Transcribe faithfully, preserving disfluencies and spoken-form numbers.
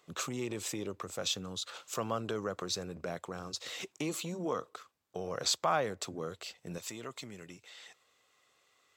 creative theater professionals from underrepresented backgrounds. If you work or aspire to work in the theater community,